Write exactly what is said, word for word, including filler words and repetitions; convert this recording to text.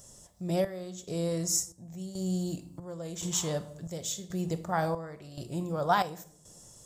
Marriage is the relationship that should be the priority in your life.